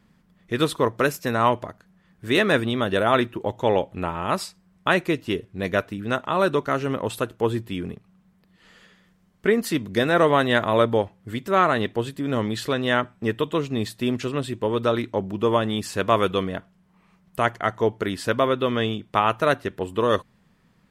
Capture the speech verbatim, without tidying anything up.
Je to skôr presne naopak. Vieme vnímať realitu okolo nás, aj keď je negatívna, ale dokážeme ostať pozitívni. Princíp generovania alebo vytváranie pozitívneho myslenia je totožný s tým, čo sme si povedali o budovaní sebavedomia. Tak ako pri sebavedomí pátrate po zdrojoch